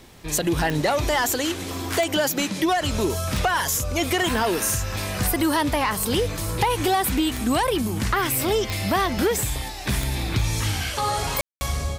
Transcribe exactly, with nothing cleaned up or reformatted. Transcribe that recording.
Seduhan daun teh asli, Teh Gelas Big dua ribu. Pas, nyegerin haus. Seduhan teh asli, Teh Gelas Big dua ribu. Asli, bagus.